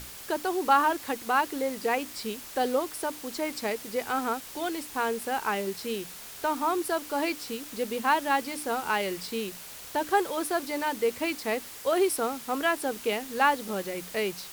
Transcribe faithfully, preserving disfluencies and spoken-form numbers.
कतहुँ बाहर खटबाक लेल जाइत छी तँ लोकसब पूछैत छथि जे अहाँ कोन स्थानसँ आयल छी तँ हमसब कहैत छी जे बिहार राज्यसँ आयल छी, तखन ओसब जेना देखैत छथि ओहिसँ हमरासभकेँ लाज भऽ जाइत अछि।